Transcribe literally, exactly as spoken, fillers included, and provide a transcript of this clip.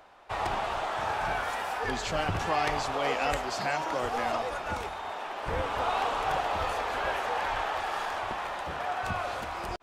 He's trying to pry his way out of this half guard now.